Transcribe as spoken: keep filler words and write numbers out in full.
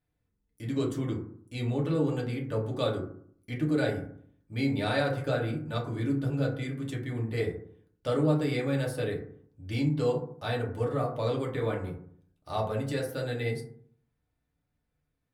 ఇదిగో చూడు ఈ మూటలో ఉన్నది డబ్బు కాదు, ఇటుకరాయి మీ న్యాయాధికారి నాకు విరుద్ధంగా తీర్పు చెప్పి ఉంటే తరువాత ఏమైనా సరే దీంతో ఆయన బుర్ర పగలగొట్టేవాణ్ణి, ఆ పని చేస్తాననే